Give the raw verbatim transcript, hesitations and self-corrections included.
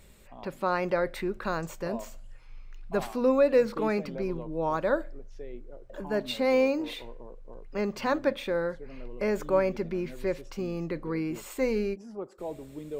to find our two constants. The fluid is going to be water. The change in temperature is going to be fifteen degrees C. This is what's called the window